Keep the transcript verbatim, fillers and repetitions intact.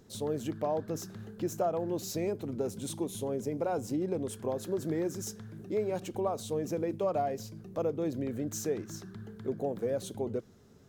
de pautas que estarão no centro das discussões em Brasília nos próximos meses e em articulações eleitorais para dois mil e vinte e seis. Eu converso com o deputado